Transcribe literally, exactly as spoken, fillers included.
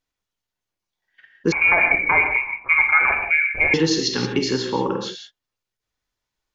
The system is as follows.